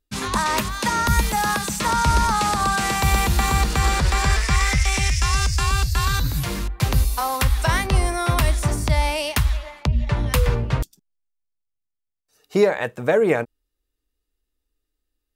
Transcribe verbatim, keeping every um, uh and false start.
Here at the very end,